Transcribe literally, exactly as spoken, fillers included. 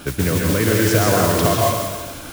You know, later this hour, I'll talk